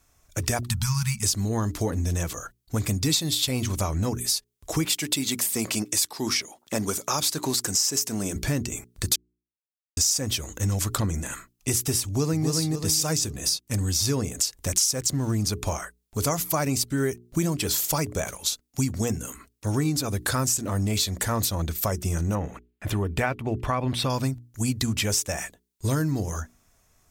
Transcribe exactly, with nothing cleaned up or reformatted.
Adaptability is more important than ever. When conditions change without notice, quick strategic thinking is crucial. And with obstacles consistently impending, determination is essential in overcoming them. It's this willingness, willingness, decisiveness, and resilience that sets Marines apart. With our fighting spirit, we don't just fight battles, we win them. Marines are the constant our nation counts on to fight the unknown. And through adaptable problem solving, we do just that. Learn more